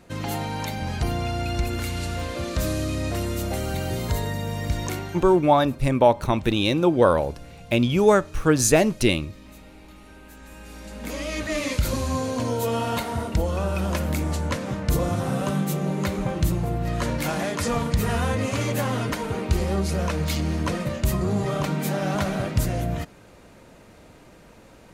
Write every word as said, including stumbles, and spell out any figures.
Number one pinball company in the world, and you are presenting